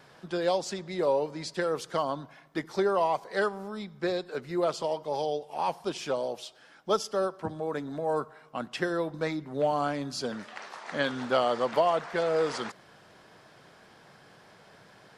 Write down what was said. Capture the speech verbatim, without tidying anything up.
To the L C B O, these tariffs come to clear off every bit of U S alcohol off the shelves. Let's start promoting more Ontario-made wines and, and uh, the vodkas. And